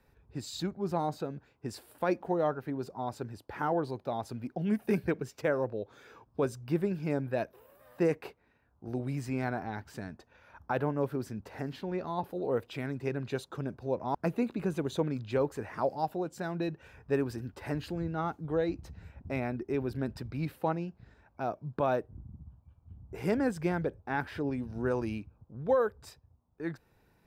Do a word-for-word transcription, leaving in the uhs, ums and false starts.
His suit was awesome. His fight choreography was awesome. His powers looked awesome. The only thing that was terrible was giving him that thick Louisiana accent. I don't know if it was intentionally awful or if Channing Tatum just couldn't pull it off. I think because there were so many jokes at how awful it sounded that it was intentionally not great and it was meant to be funny. Uh, but him as Gambit actually really worked.